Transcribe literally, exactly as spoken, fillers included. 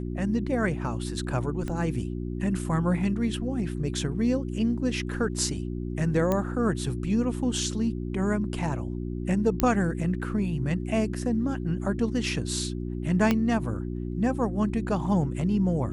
and the dairy house is covered with ivy, and Farmer Hendry's wife makes a real English curtsy, and there are herds of beautiful sleek Durham cattle, and the butter and cream and eggs and mutton are delicious, and I never, never want to go home any more.